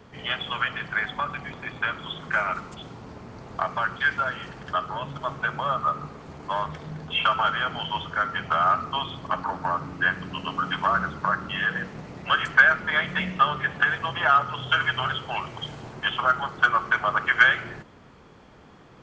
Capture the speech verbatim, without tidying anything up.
quinhentos e noventa e três, quase mil e seiscentos cargos. A partir daí, na próxima semana, nós chamaremos os candidatos aprovados dentro do número de vagas para que eles manifestem a intenção de serem nomeados servidores públicos. Isso vai acontecer na semana que vem.